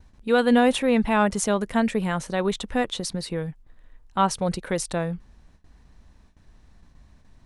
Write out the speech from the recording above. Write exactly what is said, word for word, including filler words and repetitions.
You are the notary empowered to sell the country house that I wish to purchase, monsieur? Asked Monte Cristo.